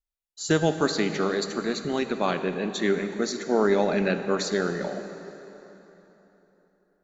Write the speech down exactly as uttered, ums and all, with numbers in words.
Civil procedure is traditionally divided into inquisitorial and adversarial.